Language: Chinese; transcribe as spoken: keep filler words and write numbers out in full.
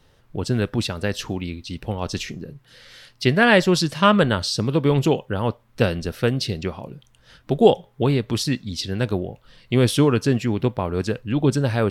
我真的不想再处理以及碰到这群人。简单来说是他们啊什么都不用做，然后等着分钱就好了。不过我也不是以前的那个我，因为所有的证据我都保留着，如果真的还有